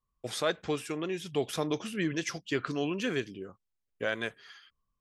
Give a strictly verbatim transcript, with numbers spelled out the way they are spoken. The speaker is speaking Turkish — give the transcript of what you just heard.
Offside pozisyonlarının yüzde doksan dokuz birbirine çok yakın olunca veriliyor. Yani